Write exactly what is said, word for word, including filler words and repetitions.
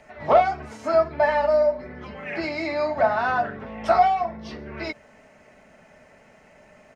What's the matter with you? Feel right? Don't you feel